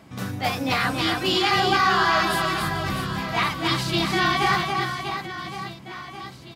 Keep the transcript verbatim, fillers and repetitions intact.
But now we realize that we should not have